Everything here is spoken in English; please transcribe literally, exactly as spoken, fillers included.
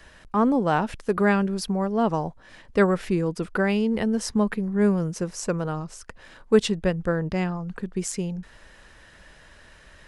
On the left, the ground was more level. There were fields of grain, and the smoking ruins of Semenovsk, which had been burned down, could be seen.